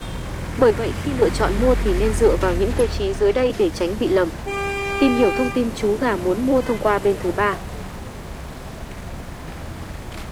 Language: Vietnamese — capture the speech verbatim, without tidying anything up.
Bởi vậy khi lựa chọn mua thì nên dựa vào những tiêu chí dưới đây để tránh bị lầm. Tìm hiểu thông tin chú gà muốn mua thông qua bên thứ ba.